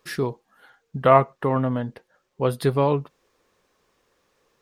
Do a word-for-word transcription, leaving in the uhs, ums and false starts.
show, "Dark Tournament", was devolved.